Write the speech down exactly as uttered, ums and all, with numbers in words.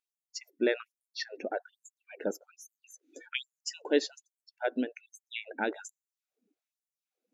plan of action to address the workers' concerns. Writing questions to the department in August